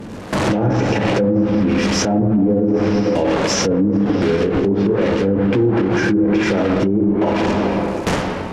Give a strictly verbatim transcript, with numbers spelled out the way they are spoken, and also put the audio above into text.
Last captain with some years of service will also enjoy two to three extra days of